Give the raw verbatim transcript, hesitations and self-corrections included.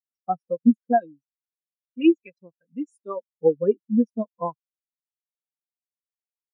Bus stop is closed. Please get off at this stop or wait for the stop off.